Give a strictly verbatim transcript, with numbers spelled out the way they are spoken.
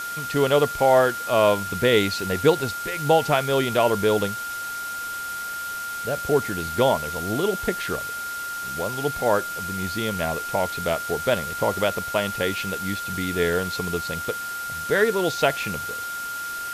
to another part of the base, and they built this big multi-million dollar building. That portrait is gone. There's a little picture of it. One little part of the museum now that talks about Fort Benning. They talk about the plantation that used to be there and some of those things, but a very little section of this.